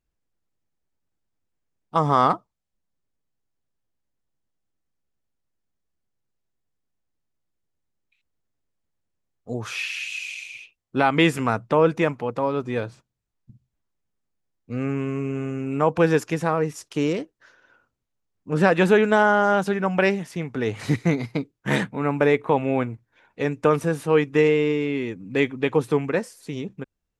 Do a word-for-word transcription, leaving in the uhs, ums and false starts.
Ajá. Ush. La misma, todo el tiempo, todos los días. Mm, no, pues es que, ¿sabes qué? O sea, yo soy una, soy un hombre simple, un hombre común. Entonces soy de, de, de costumbres, sí.